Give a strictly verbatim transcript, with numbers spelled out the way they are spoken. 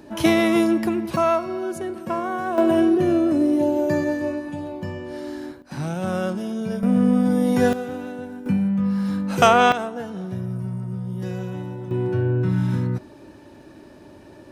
King composing hallelujah, hallelujah, hallelujah.